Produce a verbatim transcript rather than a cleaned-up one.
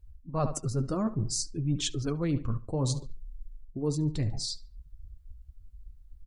but the darkness which the vapor caused was intense.